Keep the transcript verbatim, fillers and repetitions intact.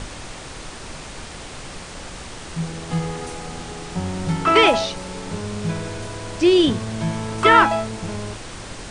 Fish. D. Duck.